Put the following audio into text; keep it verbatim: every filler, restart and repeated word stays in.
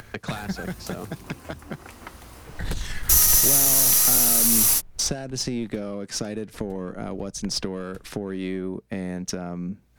a classic. So. Well, um, sad to see you go. Excited for uh, what's in store for you, and um,